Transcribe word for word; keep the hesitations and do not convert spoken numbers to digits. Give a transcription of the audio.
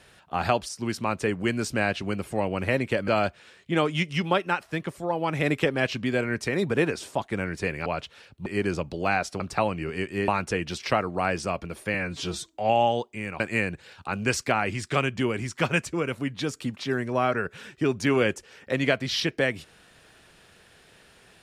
uh, helps Luis Mante win this match and win the four-on-one handicap. Uh, you know, you, you might not think a four-on-one handicap match would be that entertaining, but it is fucking entertaining. I watch. It is a blast. I'm telling you, it, it, Mante just try to rise up, and the fans just all in, in on this guy. He's going to do it. He's going to do it. If we just keep cheering louder, he'll do it. And you got these shitbag